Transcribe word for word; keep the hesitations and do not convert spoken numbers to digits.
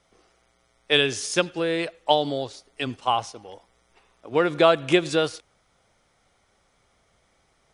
It is simply almost impossible. The Word of God gives us